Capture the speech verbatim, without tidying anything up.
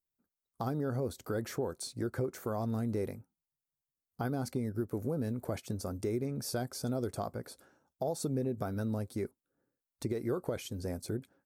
I'm your host, Greg Schwartz, your coach for online dating. I'm asking a group of women questions on dating, sex, and other topics, all submitted by men like you. To get your questions answered,